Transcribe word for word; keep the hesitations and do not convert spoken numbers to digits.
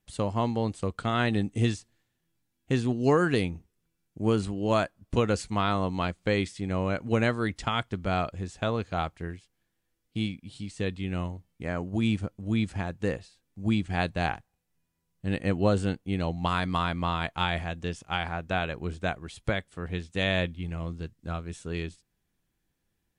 so humble and so kind. And his his wording was what put a smile on my face. You know, whenever he talked about his helicopters, he he said, you know, yeah, we've we've had this, we've had that. And it wasn't, you know, my, my, my, I had this, I had that. It was that respect for his dad, you know, that obviously is